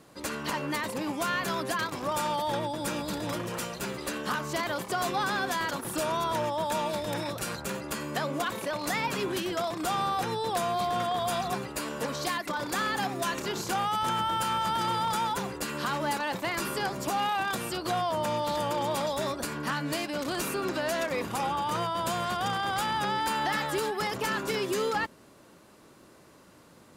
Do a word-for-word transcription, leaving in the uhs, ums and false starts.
And as we wind down the road, our shadows over that soul. The walks a lady we all know, who shines a lot of what to show. How everything still turns to gold, and maybe listen very hard. That you will come to you.